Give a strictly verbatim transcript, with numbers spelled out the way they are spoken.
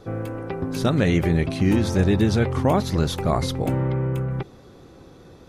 Some may even accuse that it is a crossless gospel.